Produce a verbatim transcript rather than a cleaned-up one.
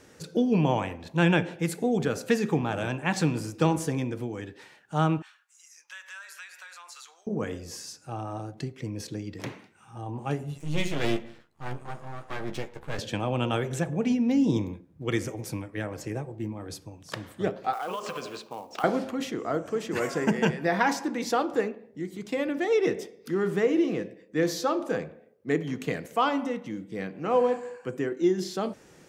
It's all mind. No, no, it's all just physical matter and atoms dancing in the void. Um, those, those, those answers are always uh, deeply misleading. Um, I usually I, I, I reject the question. I want to know exactly what do you mean? What is ultimate reality? That would be my response. Yeah, I, philosopher's response. I would push you. I would push you. I'd say there has to be something. You you can't evade it. You're evading it. There's something. Maybe you can't find it. You can't know it. But there is something.